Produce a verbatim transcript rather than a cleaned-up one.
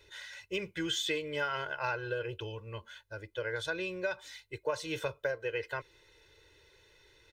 in più segna al ritorno la vittoria casalinga e quasi gli fa perdere il campionato